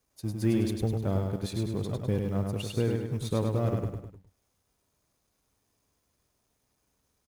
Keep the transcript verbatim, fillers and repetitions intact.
Tas dzīves punktā, kad es jūtos apmierināts ar sevi un savu darbu.